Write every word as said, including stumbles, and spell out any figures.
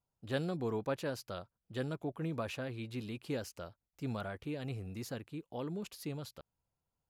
जेन्ना बरोवपाचें आसता, जेन्ना कोंकणी भाशा ही जी लेखी आसता, ती मराठी आनी हिंदीसारकी ऑलमोस्ट सेम आसता.